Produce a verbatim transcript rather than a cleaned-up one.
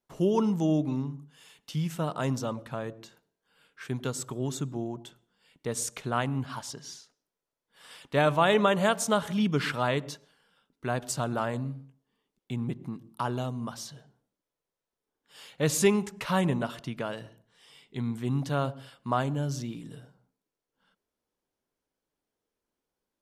hohen Wogen, tiefer Einsamkeit schwimmt das große Boot des kleinen Hasses. Derweil mein Herz nach Liebe schreit, bleibt's allein inmitten aller Masse. Es singt keine Nachtigall im Winter meiner Seele.